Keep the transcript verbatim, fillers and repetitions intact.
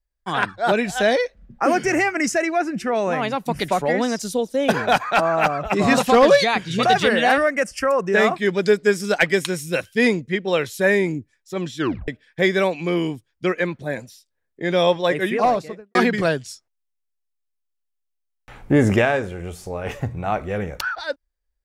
What did he say? I looked at him and he said he wasn't trolling. No, he's not fucking trolling. That's his whole thing. Uh, he's trolling? Jack? Did you hit the gym today? Everyone gets trolled, you Thank know? you. But this, this is, I guess this is a thing. People are saying some shit like, hey, they don't move. They're implants. You know, like, they are you? Oh, like so they're implants. These guys are just like not getting it.